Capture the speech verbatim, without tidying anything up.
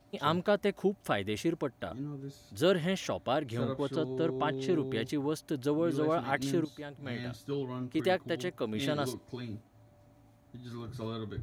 आमकां तें खूब फायदेशीर पडटा. जर हें शॉपार घेवंक वचत तर पांचशें रुपयाची वस्त जवळ जवळ आठशें रुपयांक मेळटा. कित्याक ताचें कमिशन आसता.